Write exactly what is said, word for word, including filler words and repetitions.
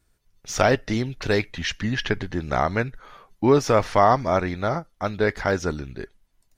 Seitdem trägt die Spielstätte den Namen "Ursa Farm Arena" an der Kaiserlinde.